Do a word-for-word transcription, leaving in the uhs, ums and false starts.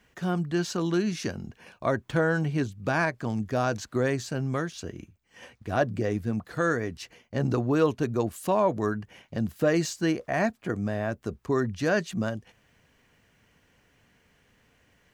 come disillusioned or turn his back on God's grace and mercy. God gave him courage and the will to go forward and face the aftermath of poor judgment